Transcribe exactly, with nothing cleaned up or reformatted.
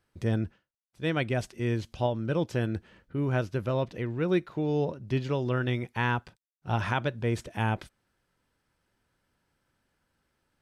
LinkedIn. Today, my guest is Paul Middleton, who has developed a really cool digital learning app, a habit-based app